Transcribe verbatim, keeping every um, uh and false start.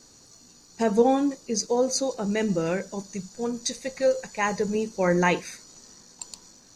Pavone is also a member of the Pontifical Academy for Life.